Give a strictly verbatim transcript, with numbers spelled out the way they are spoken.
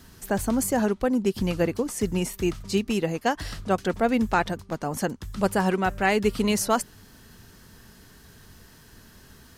यस्ता समस्याहरू पनि देखिने गरेको सिडनी स्थित जीपी रहेका डाक्टर प्रवीण पाठक बताउँछन्। बच्चाहरूमा प्राय देखिने स्वास्थ्य